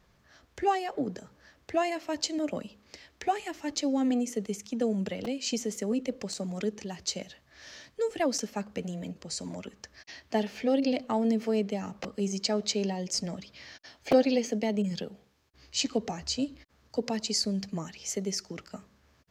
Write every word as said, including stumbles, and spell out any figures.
Ploaia udă, ploaia face noroi, ploaia face oamenii să deschidă umbrele și să se uite posomorât la cer. Nu vreau să fac pe nimeni posomorât, dar florile au nevoie de apă, îi ziceau ceilalți nori. Florile să bea din râu. Și copacii? Copacii sunt mari, se descurcă.